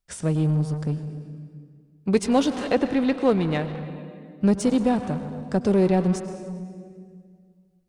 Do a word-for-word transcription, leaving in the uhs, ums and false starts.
своей музыкой. Быть может, это привлекло меня, но те ребята, которые рядом с